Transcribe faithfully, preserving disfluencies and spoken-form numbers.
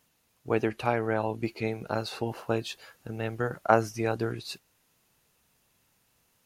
Whether Tyrell became as full-fledged a member as the others